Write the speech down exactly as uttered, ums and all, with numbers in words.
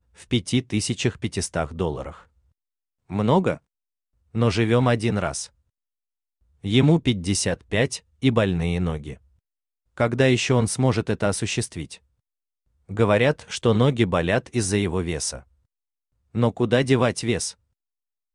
в пяти тысячах пятистах долларах. Много? Но живем один раз. Ему пятьдесят пять и больные ноги. Когда еще он сможет это осуществить? Говорят, что ноги болят из-за его веса. Но куда девать вес?